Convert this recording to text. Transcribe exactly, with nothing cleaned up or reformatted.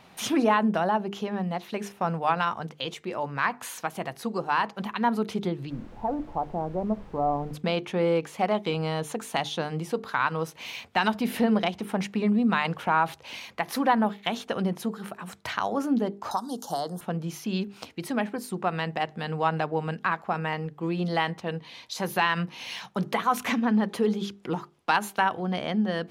Die Milliarden Dollar bekäme Netflix von Warner und H B O Max, was ja dazugehört, unter anderem so Titel wie Harry Potter, Game of Thrones, Matrix, Herr der Ringe, Succession, Die Sopranos, dann noch die Filmrechte von Spielen wie Minecraft, dazu dann noch Rechte und den Zugriff auf tausende Comichelden von D C, wie zum Beispiel Superman, Batman, Wonder Woman, Aquaman, Green Lantern, Shazam. Und daraus kann man natürlich Blockbuster ohne Ende